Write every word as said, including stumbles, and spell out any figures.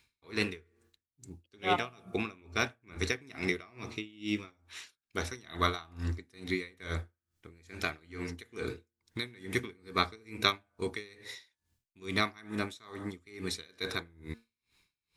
nổi lên được. Tôi nghĩ đó là cũng là một cách mà phải chấp nhận điều đó, mà khi mà bà xác nhận bà làm content creator, rồi người sáng tạo nội dung chất lượng, nếu nội dung chất lượng thì bà cứ yên tâm. Ok, mười năm, hai mươi năm sau nhiều khi mình sẽ trở thành